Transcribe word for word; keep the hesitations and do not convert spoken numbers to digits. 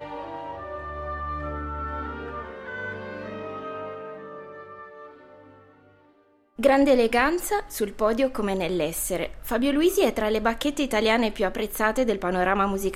Grande eleganza sul podio come nell'essere. Fabio Luisi è tra le bacchette italiane più apprezzate del panorama musicale